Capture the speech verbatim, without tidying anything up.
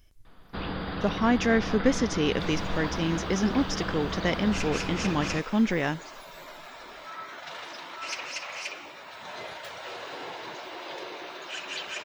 The hydrophobicity of these proteins is an obstacle to their import into mitochondria.